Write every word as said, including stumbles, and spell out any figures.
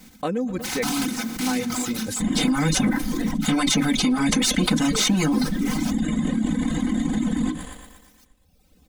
Unaware detectives, I have seen a King Arthur, and when she heard King Arthur speak of that shield,